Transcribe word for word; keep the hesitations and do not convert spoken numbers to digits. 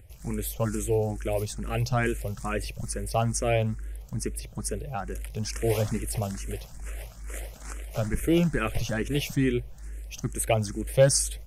Und es sollte so, glaube ich, so ein Anteil von dreißig Prozent Sand sein und siebzig Prozent Erde. Den Stroh rechne ich jetzt mal nicht mit. Beim Befüllen beachte ich eigentlich nicht viel. Ich drücke das Ganze gut fest